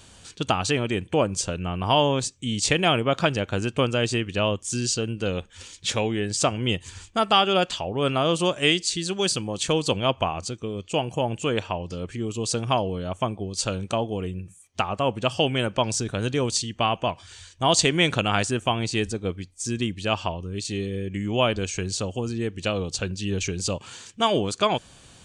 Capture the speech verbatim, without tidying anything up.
就打线有点断层啊，然后以前两个礼拜看起来可能是断在一些比较资深的球员上面，那大家就来讨论啦，就说诶其实为什么邱总要把这个状况最好的譬如说申浩瑋啊、范国成、高国林打到比较后面的棒次，可能是六七八棒，然后前面可能还是放一些这个资历比较好的一些旅外的选手或是一些比较有成绩的选手。那我刚好